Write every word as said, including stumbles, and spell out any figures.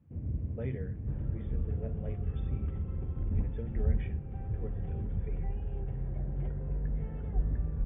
Later, we simply let light proceed in its own direction towards its own fate.